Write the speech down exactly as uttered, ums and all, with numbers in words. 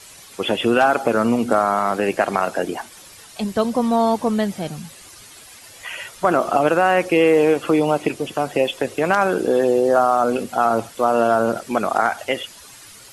Pois axudar, pero nunca dedicarme á alcaldía. Entón, como convenceron? Bueno, a verdade é que foi unha circunstancia excepcional. Eh, a, a actual, bueno, a, es,